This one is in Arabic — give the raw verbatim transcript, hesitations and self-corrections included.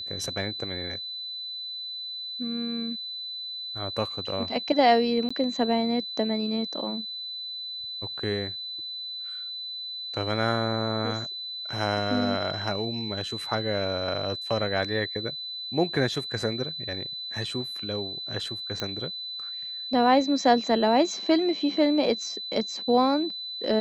سبعينات التمانينات. مم. اعتقد مش اه. متأكدة قوي، ممكن سبعينات تمانينات اه. اوكي. طب انا بس. ه... مم. هقوم اشوف حاجة اتفرج عليها كده. ممكن اشوف كاساندرا، يعني هشوف لو اشوف كاساندرا. لو عايز مسلسل، لو عايز فيلم، في فيلم it's it's one